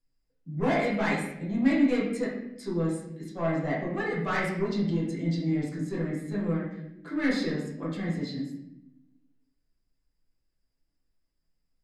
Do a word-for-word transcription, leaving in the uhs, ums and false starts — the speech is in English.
What advice, and you maybe gave to, to us as far as that, but what advice would you give to engineers considering similar career shifts or transitions?